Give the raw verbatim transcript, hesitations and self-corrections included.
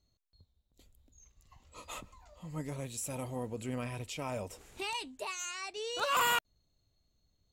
Oh my god, I just had a horrible dream. I had a child. Hey, Daddy! Ah!